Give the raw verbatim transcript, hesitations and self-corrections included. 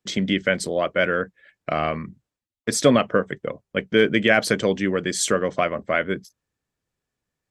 team defense a lot better. Um, it's still not perfect though. Like the, the gaps I told you where they struggle five on five, it's,